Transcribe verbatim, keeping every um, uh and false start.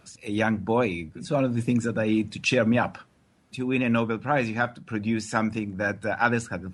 a young boy. It's one of the things that I eat to cheer me up. To win a Nobel Prize, you have to produce something that uh, others haven't